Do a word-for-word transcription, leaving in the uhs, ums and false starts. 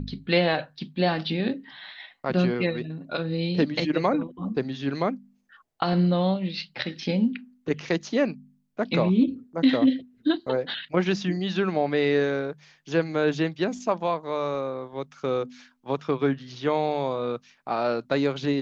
qui plaît à, qui plaît à Dieu. Donc, Adieu, oui. euh, T'es oui, musulmane? exactement. T'es musulmane? Ah non, je suis chrétienne. T'es chrétienne? D'accord, Oui. d'accord. Ouais. Moi, je suis musulman, mais euh, j'aime euh, j'aime bien savoir euh, votre euh, votre religion. euh. Ah, d'ailleurs, j'ai